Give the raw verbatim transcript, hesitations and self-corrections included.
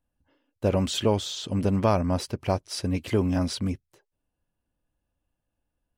där de slåss om den varmaste platsen i klungans mitt.